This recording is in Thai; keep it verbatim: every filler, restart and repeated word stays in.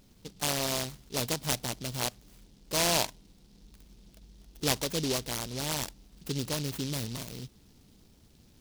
หลังจากผ่าตัดนะครับก็เราก็จะดูอาการว่าจะมีก้อนเนื้อชิ้นใหม่ไหม